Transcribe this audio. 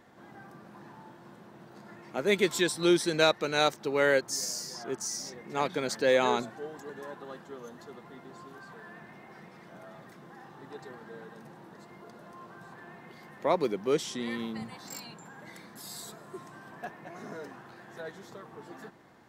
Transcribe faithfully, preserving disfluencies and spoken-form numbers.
I think it's just loosened up enough to where it's it's not going to stay on. There's holes where they had to like drill into the P V C, so uh, it gets over there, then it's good. Probably the bushing. So I just start pushing.